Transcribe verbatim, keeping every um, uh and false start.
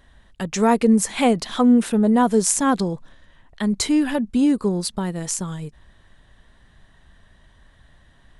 A dragon's head hung from another's saddle, and two had bugles by their side.